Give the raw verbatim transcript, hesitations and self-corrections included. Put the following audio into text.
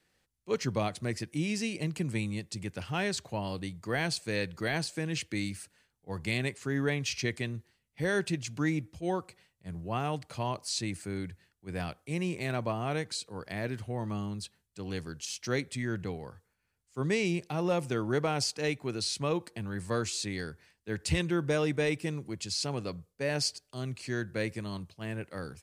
ButcherBox makes it easy and convenient to get the highest quality grass-fed, grass-finished beef, organic free-range chicken, heritage breed pork, and wild-caught seafood without any antibiotics or added hormones, delivered straight to your door. For me, I love their ribeye steak with a smoke and reverse sear, their tender belly bacon, which is some of the best uncured bacon on planet Earth,